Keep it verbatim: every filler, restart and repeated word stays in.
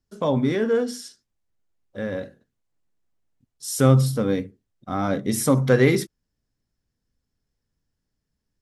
Palmeiras, é, Santos também. Ah, esses são três.